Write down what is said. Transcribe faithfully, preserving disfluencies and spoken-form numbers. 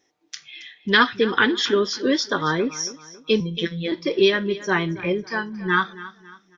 Nach dem Anschluss Österreichs emigrierte er mit seinen Eltern nach